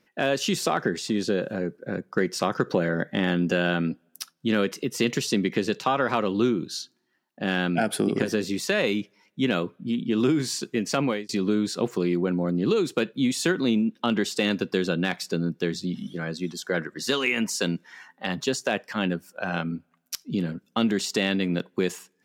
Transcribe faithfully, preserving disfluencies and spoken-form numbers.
Uh, she's soccer. She's a, a, a great soccer player. And, um, you know, it's, it's interesting because it taught her how to lose. Um, Absolutely. Because as you say, you know, you, you lose in some ways, you lose, hopefully you win more than you lose, but you certainly understand that there's a next and that there's, you know, as you described it, resilience and, and just that kind of, um, you know, understanding that with